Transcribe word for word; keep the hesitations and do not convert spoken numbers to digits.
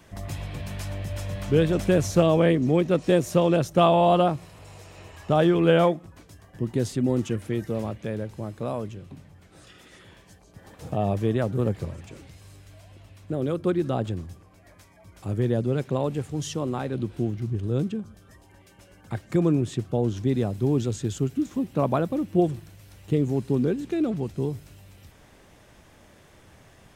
Preste atenção, hein? Muita atenção nesta hora. Tá aí o Léo, porque a Simone tinha feito a matéria com a Cláudia. A vereadora Cláudia. Não, não é autoridade, não. A vereadora Cláudia é funcionária do povo de Uberlândia. A Câmara Municipal, os vereadores, os assessores, tudo trabalha para o povo. Quem votou neles e quem não votou.